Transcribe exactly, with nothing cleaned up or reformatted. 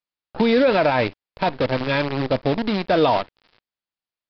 คุยเรื่องอะไรท่านก็ทำงานกับผมดีตลอด